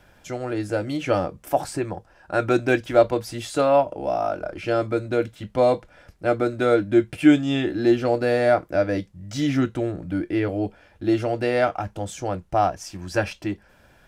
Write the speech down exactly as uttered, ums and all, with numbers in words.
les amis, j'ai un, forcément un bundle qui va pop si je sors. Voilà, j'ai un bundle qui pop, un bundle de pionniers légendaires avec dix jetons de héros légendaires. Attention à ne pas, si vous achetez